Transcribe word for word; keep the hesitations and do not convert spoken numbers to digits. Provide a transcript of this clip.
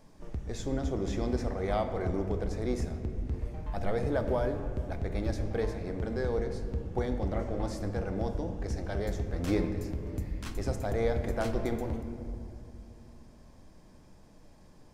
Es una solución desarrollada por el Grupo Terceriza, a través de la cual las pequeñas empresas y emprendedores pueden contar con un asistente remoto que se encargue de sus pendientes, esas tareas que tanto tiempo nos